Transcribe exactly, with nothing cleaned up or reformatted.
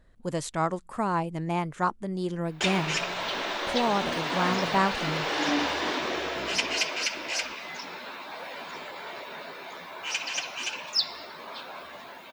With a startled cry, the man dropped the needler again, clawed at the ground about him.